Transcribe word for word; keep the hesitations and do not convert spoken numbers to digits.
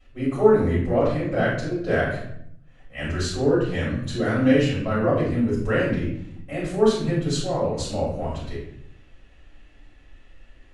We accordingly brought him back to the deck, and restored him to animation by rubbing him with brandy and forcing him to swallow a small quantity.